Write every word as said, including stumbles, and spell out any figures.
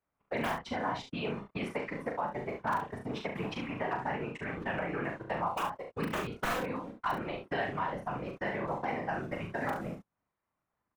În același timp, este cât se poate de clar că sunt niște principii de la care niciunul dintre noi nu ne putem abate. Un teritoriu al unei țări, mai ales al unei țări europene, dar un teritoriu al unei